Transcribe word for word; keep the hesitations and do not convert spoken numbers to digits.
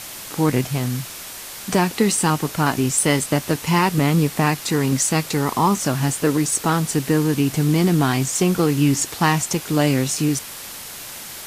ported him. Doctor Salpapati says that the pad manufacturing sector also has the responsibility to minimize single-use plastic layers used